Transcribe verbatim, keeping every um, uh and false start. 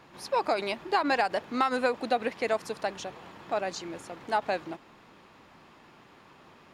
Spokojnie, damy radę. Mamy w Ełku dobrych kierowców, także poradzimy sobie, na pewno.